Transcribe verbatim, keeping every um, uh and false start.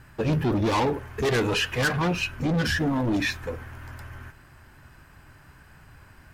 L'editorial era d'esquerres i nacionalista.